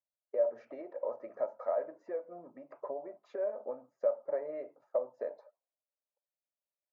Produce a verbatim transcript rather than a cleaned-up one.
Er besteht aus den Katastralbezirken Vítkovice und Zabrze V Z.